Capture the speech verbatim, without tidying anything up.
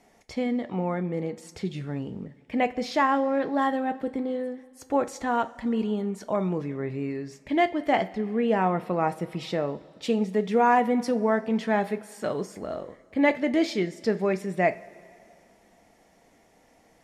ten more minutes to dream. Connect the shower, lather up with the news, sports talk, comedians, or movie reviews. Connect with that three-hour philosophy show. Change the drive into work and traffic so slow. Connect the dishes to voices that